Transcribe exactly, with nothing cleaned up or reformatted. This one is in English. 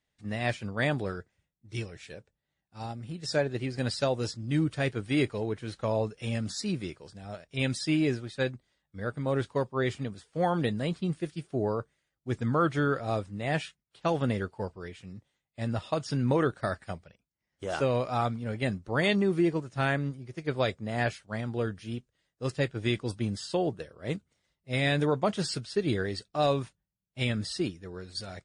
Nash and Rambler dealership, um, he decided that he was going to sell this new type of vehicle, which was called A M C vehicles. Now, A M C, as we said, American Motors Corporation, it was formed in nineteen fifty-four with the merger of Nash Kelvinator Corporation and the Hudson Motor Car Company. Yeah. So, um, you know, again, brand new vehicle at the time. You could think of like Nash, Rambler, Jeep, those type of vehicles being sold there, right? And there were a bunch of subsidiaries of A M C. There was uh,